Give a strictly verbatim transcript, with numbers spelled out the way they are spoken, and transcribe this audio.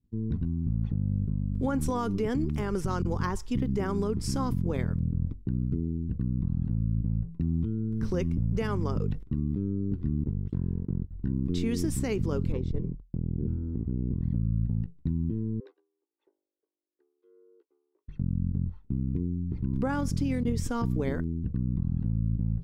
Once logged in, Amazon will ask you to download software. Click Download. Choose a save location. Browse to your new software